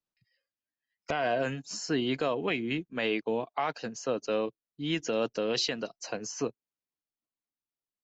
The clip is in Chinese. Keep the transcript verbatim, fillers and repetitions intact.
盖莱恩是一个位于美国阿肯色州伊泽德县的城市。